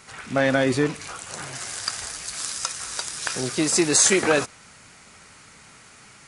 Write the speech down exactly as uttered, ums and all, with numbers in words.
mayonnaise in. And you can see the sweetbread.